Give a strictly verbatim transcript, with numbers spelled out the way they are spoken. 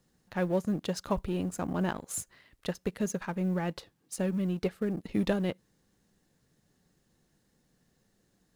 I wasn't just copying someone else, just because of having read so many different whodunit